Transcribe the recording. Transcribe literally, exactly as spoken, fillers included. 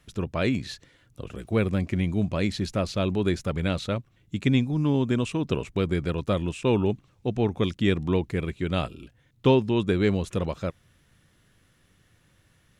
nuestro país nos recuerdan que ningún país está a salvo de esta amenaza y que ninguno de nosotros puede derrotarlo solo o por cualquier bloque regional. Todos debemos trabajar